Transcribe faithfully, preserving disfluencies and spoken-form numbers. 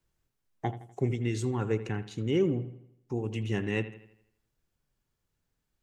En combinaison avec un kiné ou pour du bien-être?